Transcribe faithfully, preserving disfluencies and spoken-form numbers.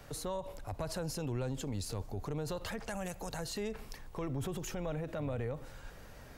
그래서 아파찬스 논란이 좀 있었고 그러면서 탈당을 했고 다시 그걸 무소속 출마를 했단 말이에요.